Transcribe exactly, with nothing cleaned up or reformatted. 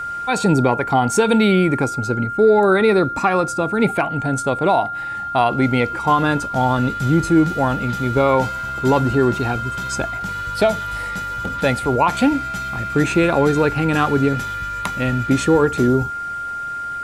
Questions about the Con seventy, the Custom seventy-four, or any other Pilot stuff, or any fountain pen stuff at all, uh, leave me a comment on YouTube or on Inknouveau. I'd love to hear what you have to say. So, thanks for watching. I appreciate it. Always like hanging out with you. And be sure to